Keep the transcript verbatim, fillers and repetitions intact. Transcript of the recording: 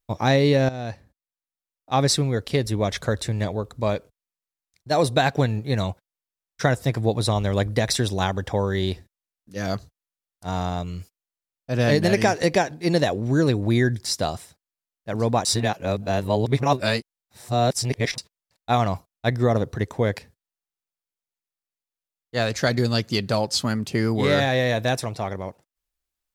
I, uh, obviously when we were kids, we watched Cartoon Network, but that was back when, you know, trying to think of what was on there, like Dexter's Laboratory. Yeah. Um, and then Nettie. it got, it got into that really weird stuff. That robot sit out of, uh, I don't know. I grew out of it pretty quick. Yeah, they tried doing like the Adult Swim too. Where, yeah, yeah, yeah. That's what I'm talking about.